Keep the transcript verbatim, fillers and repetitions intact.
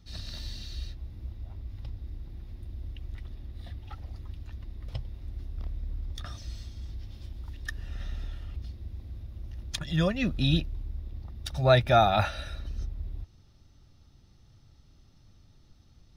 You know when you eat like uh